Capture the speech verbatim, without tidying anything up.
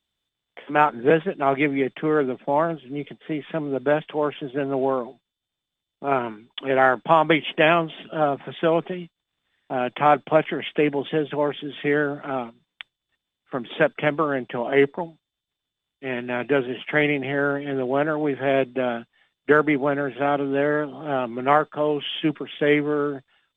come out and visit, and I'll give you a tour of the farms, and you can see some of the best horses in the world. Um, at our Palm Beach Downs uh, facility, uh, Todd Pletcher stables his horses here um, from September until April, and uh, does his training here in the winter. We've had uh, Derby winners out of there, uh, Monarchos, Super Saver,